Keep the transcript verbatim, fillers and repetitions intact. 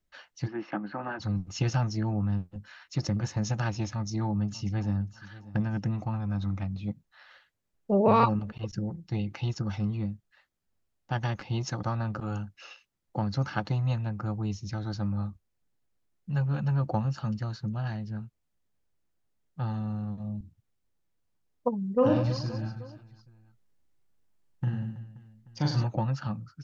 就是享受那种街上只有我们，就整个城市大街上只有我们几个人和那个灯光的那种感觉。然后哇，我们可以走，对，可以走很远，大概可以走到那个广州塔对面那个位置，叫做什么？那个那个广场叫什么来着？嗯，广州反正就是嗯，叫什么广场？